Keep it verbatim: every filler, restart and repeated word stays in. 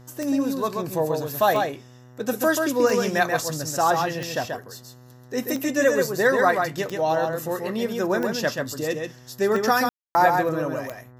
The thing he was looking for was a fight, but the first people that he met were some misogynist shepherds. They figured that it was their right to get water before any of the women shepherds did, so they were trying to drive the women away.